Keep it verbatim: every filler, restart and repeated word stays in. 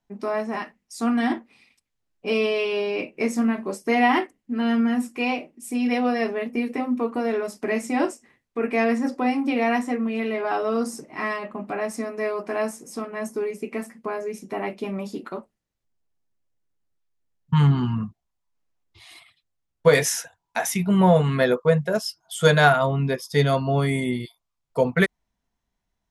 en toda esa zona. Eh, es una costera, nada más que sí debo de advertirte un poco de los precios, porque a veces pueden llegar a ser muy elevados a comparación de otras zonas turísticas que puedas visitar aquí en México. Mm, pues así como me lo cuentas, suena a un destino muy completo.